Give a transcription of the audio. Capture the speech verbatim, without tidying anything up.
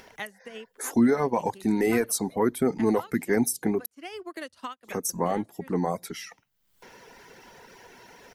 Früher war auch die Nähe zum heute nur noch begrenzt genutzten Platz waren problematisch.